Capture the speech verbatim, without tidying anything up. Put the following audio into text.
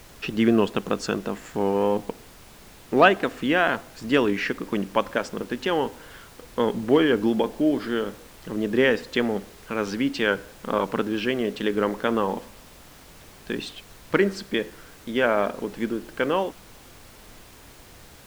девяносто процентов лайков, я сделаю еще какой-нибудь подкаст на эту тему, более глубоко уже внедряясь в тему развития, продвижения телеграм-каналов. То есть, в принципе, я вот веду этот канал